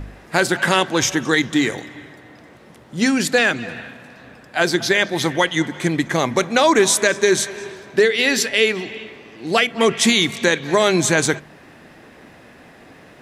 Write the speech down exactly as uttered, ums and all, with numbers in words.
has accomplished a great deal. Use them as examples of what you can become. But notice that there's, there is a leitmotif that runs as a